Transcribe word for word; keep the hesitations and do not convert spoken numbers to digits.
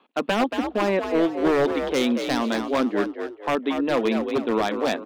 About the quiet old world decaying town I wondered, hardly knowing whither I went.